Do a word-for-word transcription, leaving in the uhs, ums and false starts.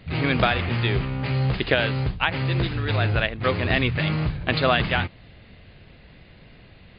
the human body can do, because I didn't even realize that I had broken anything until I got